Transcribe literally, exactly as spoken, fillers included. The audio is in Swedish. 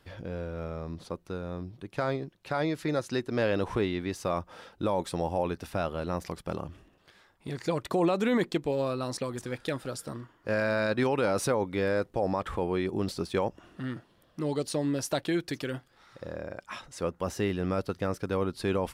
Så att det kan, kan ju finnas lite mer energi i vissa lag som har lite färre landslagsspelare. Helt klart. Kollade du mycket på landslaget i veckan förresten? Eh, det gjorde jag. Jag såg ett par matcher i onsdags, ja. Mm. Något som stack ut tycker du? Eh, så att Brasilien möter ett ganska dåligt Sydaf-